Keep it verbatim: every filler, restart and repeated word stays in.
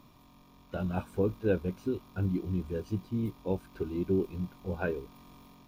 Danach folgte der Wechsel an die University of Toledo in Ohio.